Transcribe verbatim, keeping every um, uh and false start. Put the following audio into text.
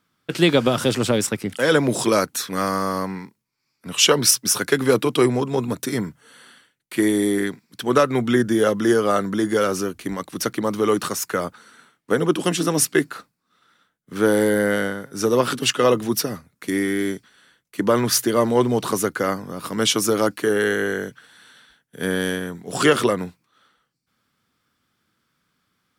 את ליגה אחרי שלושה משחקים. אלה מוחלט. אני חושב שהמשחקי גביע הטוטו היו מאוד מאוד מתאים, כי התמודדנו בלי דיה, בלי איראן, בלי גלאזר, הקבוצה כמעט ולא התחזקה, והיינו בטוחים שזה מספיק. וזה הדבר הכי טוב שקרה לקבוצה, כי קיבלנו סתירה מאוד מאוד חזקה, והחמש הזה רק אה, אה, הוכיח לנו.